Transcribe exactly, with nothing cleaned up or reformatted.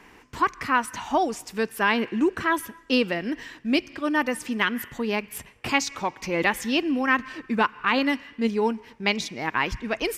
Podcast-Host wird sein Lukas Even, Mitgründer des Finanzprojekts Cash Cocktail, das jeden Monat über eine Million Menschen erreicht. Über